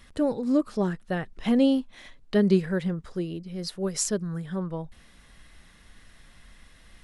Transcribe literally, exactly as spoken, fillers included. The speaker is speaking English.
"Don't look like that, Penny," Dundee heard him plead, his voice suddenly humble.